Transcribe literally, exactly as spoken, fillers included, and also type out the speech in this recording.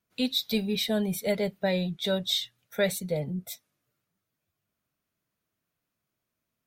Each division is headed by a Judge-President.